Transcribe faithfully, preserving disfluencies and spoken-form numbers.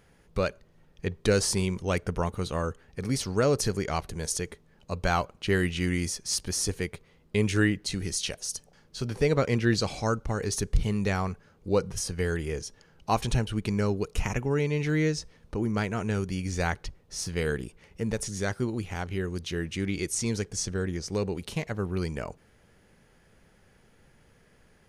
But it does seem like the Broncos are at least relatively optimistic about Jerry Jeudy's specific injury to his chest. So the thing about injuries, the hard part is to pin down what the severity is. Oftentimes we can know what category an injury is, but we might not know the exact severity. And that's exactly what we have here with Jerry Jeudy. It seems like the severity is low, but we can't ever really know.